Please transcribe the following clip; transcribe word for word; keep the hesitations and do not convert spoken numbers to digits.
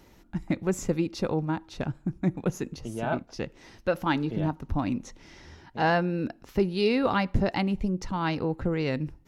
It was ceviche or matcha. It wasn't just yep. ceviche. But fine, you can yeah. have the point. Yeah. Um, for you, I put anything Thai or Korean.